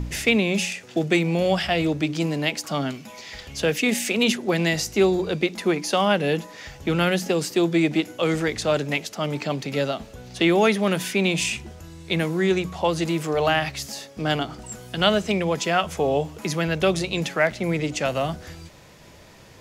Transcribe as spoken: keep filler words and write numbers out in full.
Finish will be more how you'll begin the next time. So if you finish when they're still a bit too excited, you'll notice they'll still be a bit overexcited next time you come together. So you always want to finish in a really positive, relaxed manner. Another thing to watch out for is when the dogs are interacting with each other,